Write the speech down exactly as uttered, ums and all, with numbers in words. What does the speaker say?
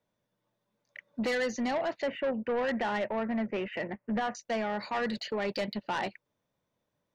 There is no official Dor Dai organization, thus they are hard to identify.